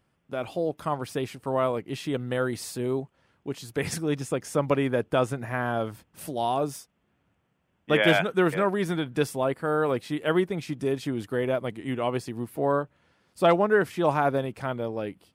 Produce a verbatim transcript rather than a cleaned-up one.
that whole conversation for a while. Like, is she a Mary Sue? Which is basically just like somebody that doesn't have flaws. Like yeah, there's no, there was yeah. no reason to dislike her. Like she, everything she did, she was great at. Like you'd obviously root for her. So I wonder if she'll have any kind of like